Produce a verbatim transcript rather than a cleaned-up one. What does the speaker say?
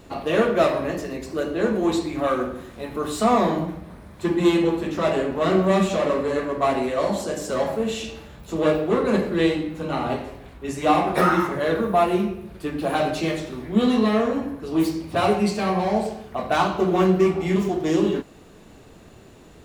their governance and let their voice be heard. And for some to be able to try to run roughshod over everybody else, that's selfish. So what we're going to create tonight is the opportunity for everybody to, to have a chance to really learn, because we've touted these town halls about the one big beautiful bill.